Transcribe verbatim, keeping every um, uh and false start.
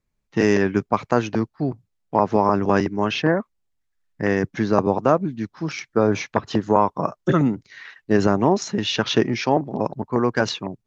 C'est le partage de coûts pour avoir un loyer moins cher et plus abordable. Du coup, je suis, pas- je suis parti voir les annonces et chercher une chambre en colocation.